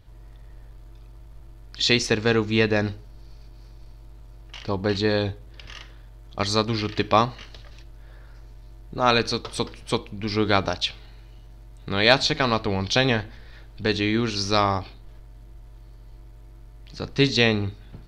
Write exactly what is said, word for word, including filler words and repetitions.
sześć serwerów w jeden to będzie aż za dużo typa. No ale co, co, co tu dużo gadać. No ja czekam na to łączenie. Będzie już za za tydzień,